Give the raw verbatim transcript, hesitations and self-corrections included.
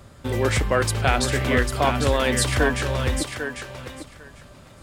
The worship arts pastor here at Copper Lines Church.